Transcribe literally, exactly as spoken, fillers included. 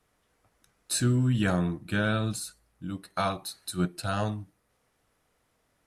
Two young girls look out to a town